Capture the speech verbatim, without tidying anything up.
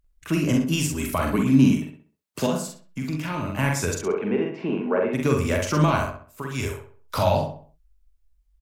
Quickly and easily find what you need. Plus, you can count on access to a committed team ready to go the extra mile for you. Call,